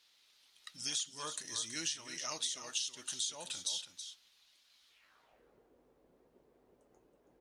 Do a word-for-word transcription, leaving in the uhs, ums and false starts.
This work is usually outsourced to consultants.